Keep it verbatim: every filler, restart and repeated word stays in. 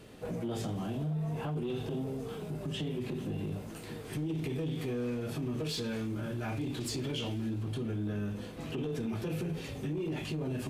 بلاصه معينه يحاولوا يخدموا وكل شيء بكتفه هي. كذلك ثم برشا لاعبين تونسيين رجعوا من البطوله البطولات المحترفه، يعني نحكيو على